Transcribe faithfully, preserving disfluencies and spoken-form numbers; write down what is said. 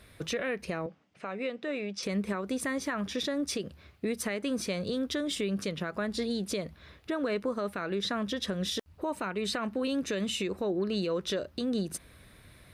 之二条，法院对于前条第三项之申请，于裁定前应征询检察官之意见，认为不合法律上之程式或法律上不应准许或无理由者，应以